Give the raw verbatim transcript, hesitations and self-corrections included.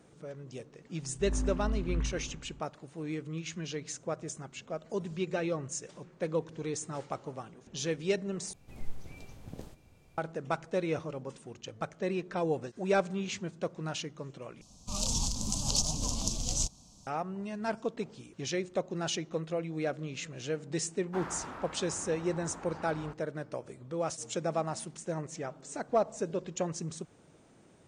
diety. I w zdecydowanej większości przypadków ujawniliśmy, że ich skład jest na przykład odbiegający od tego, który jest na opakowaniu. Że w jednym z bakterie chorobotwórcze, bakterie kałowe ujawniliśmy w toku naszej kontroli. A narkotyki. Jeżeli w toku naszej kontroli ujawniliśmy, że w dystrybucji poprzez jeden z portali internetowych była sprzedawana substancja w zakładce dotyczącym substancji